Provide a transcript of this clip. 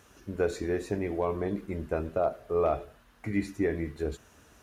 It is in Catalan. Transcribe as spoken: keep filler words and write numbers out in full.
Decideixen igualment intentar la cristianització.